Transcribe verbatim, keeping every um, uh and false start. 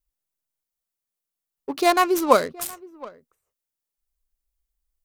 O que é Navisworks?